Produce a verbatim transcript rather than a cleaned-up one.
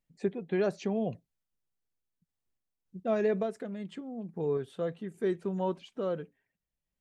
Se tu, tu já assistiu um? Então, ele é basicamente um, pô, só que feito uma outra história.